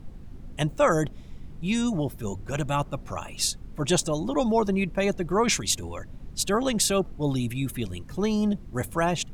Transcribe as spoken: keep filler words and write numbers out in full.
And third, you will feel good about the price. For just a little more than you'd pay at the grocery store, Sterling Soap will leave you feeling clean, refreshed,